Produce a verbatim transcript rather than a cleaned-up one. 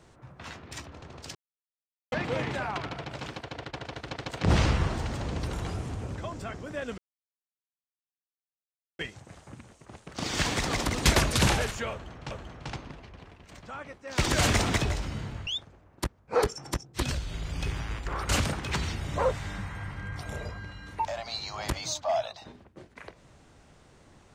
Take him down. Contact with enemy. Headshot. Target down. Enemy U A V spotted.